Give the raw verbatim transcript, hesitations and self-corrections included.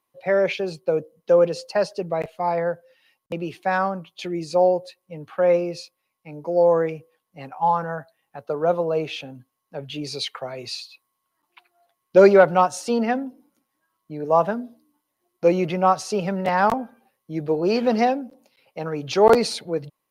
perishes, though, though it is tested by fire, may be found to result in praise and glory and honor at the revelation of Jesus Christ. Though you have not seen him, you love him. Though you do not see him now, you believe in him and rejoice with